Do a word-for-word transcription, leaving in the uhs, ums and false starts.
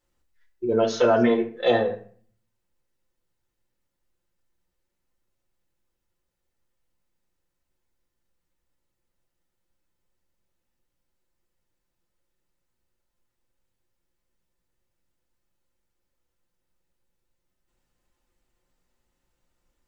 Io non solamente... eh,